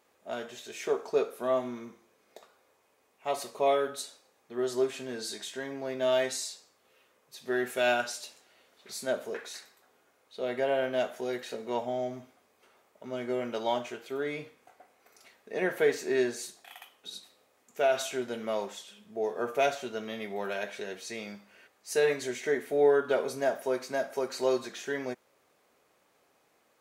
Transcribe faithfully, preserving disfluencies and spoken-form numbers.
Uh, just a short clip from House of Cards. The resolution is extremely nice. It's very fast. It's Netflix. So I got out of Netflix. I'll go home. I'm going to go into Launcher three. The interface is faster than most board, or faster than any board actually I've seen. Settings are straightforward. That was Netflix. Netflix loads extremely